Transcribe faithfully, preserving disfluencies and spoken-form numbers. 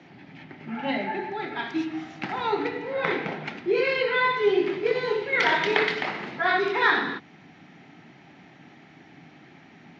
Okay, good boy, Rocky. Oh, good boy. Yay, Rocky. Yay, here, Rocky. Rocky, come.